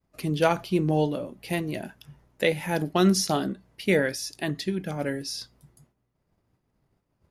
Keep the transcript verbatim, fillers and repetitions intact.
Kinjaki Molo, Kenya; they had one son, Pierce, and two daughters.